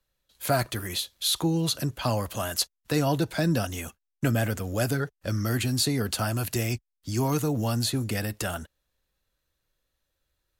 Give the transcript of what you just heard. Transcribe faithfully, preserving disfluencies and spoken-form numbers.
Factories, schools, and power plants, they all depend on you. No matter the weather, emergency, or time of day, you're the ones who get it done.